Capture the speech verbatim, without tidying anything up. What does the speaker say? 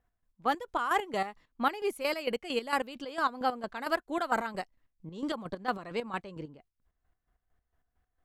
வந்து பாருங்க, மனைவி சேலை எடுக்க எல்லார் வீட்லயும் அவங்க அவங்க கணவர் கூட வர்றாங்க. நீங்க மட்டும் தான் வரவே மாட்டேங்கிறீங்க.